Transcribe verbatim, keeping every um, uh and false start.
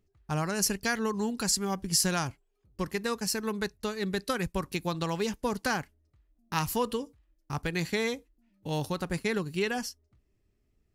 a la hora de acercarlo nunca se me va a pixelar. ¿Por qué tengo que hacerlo en, vector, en vectores? Porque cuando lo voy a exportar a foto, a P N G o J P G, lo que quieras,